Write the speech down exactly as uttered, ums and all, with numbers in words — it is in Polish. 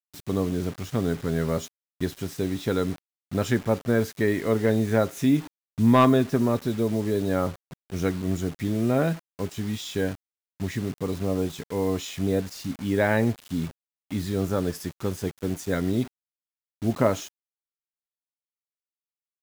jest ponownie zaproszony, ponieważ jest przedstawicielem naszej partnerskiej organizacji. Mamy tematy do omówienia, rzekłbym, że pilne. Oczywiście musimy porozmawiać o śmierci Iranki i związanych z tych konsekwencjami. Łukasz,